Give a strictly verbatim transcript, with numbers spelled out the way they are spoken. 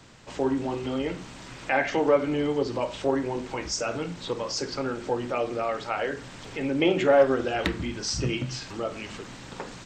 forty-one million dollars. Actual revenue was about forty-one point seven, so about six hundred forty thousand dollars higher. And the main driver of that would be the state revenue for